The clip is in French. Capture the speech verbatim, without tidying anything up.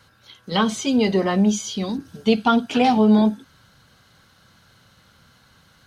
L'insigne de la mission dépeint clairement